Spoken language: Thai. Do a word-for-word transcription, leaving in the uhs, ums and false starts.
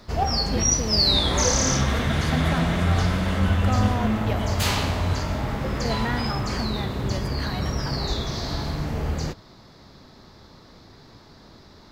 ทีคือสั้นๆก็เดี๋ยวเดือนหน้าน้องทำงานเดือนสุดท้ายนะคะ